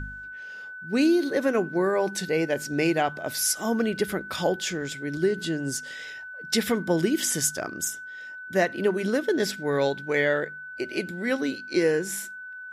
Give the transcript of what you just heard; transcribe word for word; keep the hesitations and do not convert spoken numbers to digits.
We live in a world today that's made up of so many different cultures, religions, different belief systems that, you know, we live in this world where it, it really is